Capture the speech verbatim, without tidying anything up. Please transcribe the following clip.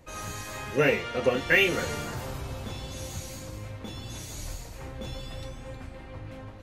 Wait, I got an aim.